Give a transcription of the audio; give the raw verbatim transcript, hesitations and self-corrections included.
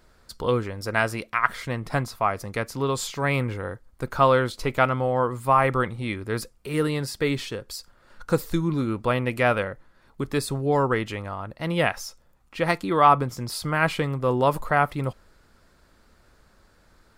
explosions, and as the action intensifies and gets a little stranger, the colors take on a more vibrant hue. There's alien spaceships, Cthulhu blend together with this war raging on, and yes, Jackie Robinson smashing the Lovecraftian